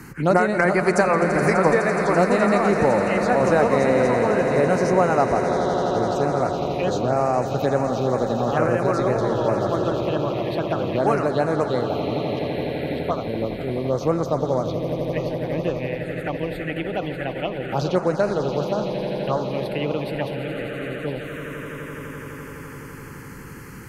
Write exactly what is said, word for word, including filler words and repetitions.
No, no, tiene, no hay que fichar a los veinticinco. No tienen, no tienen equipo, o sea que, que no se suban a la par. Pues ya ofreceremos nosotros lo que tenemos que ofrecer si quieres jugar. Exactamente. Ya, bueno. no es, ya no es lo que era. ¿no? Los, los sueldos tampoco van a ser. Exactamente, que están por sin equipo también será por algo. ¿no? ¿Has hecho cuentas de lo que cuesta? No, no, es que yo creo que sí las son veinte.